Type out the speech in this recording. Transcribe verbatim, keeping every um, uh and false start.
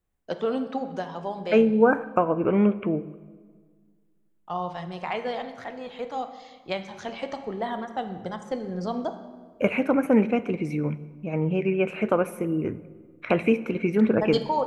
لون الطوب ده هافون بان. ايوه، اه بيبقى لونه الطوب. اه فهماك، عايزه يعني تخلي الحيطه، يعني انت هتخلي الحيطه كلها مثلا بنفس النظام ده؟ الحيطه مثلا اللي فيها التلفزيون، يعني هي دي الحيطه بس اللي خلفيه التلفزيون تبقى كده. كديكور